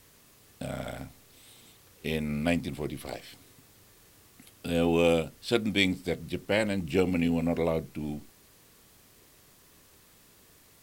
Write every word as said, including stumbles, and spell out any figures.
uh, in nineteen forty-five. There were certain things that Japan and Germany were not allowed to